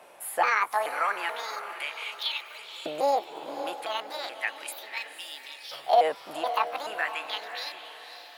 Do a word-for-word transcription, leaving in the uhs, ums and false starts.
Esatto, erroneamente. Di mettere a dieta questi bambini. E di priva degli alimenti.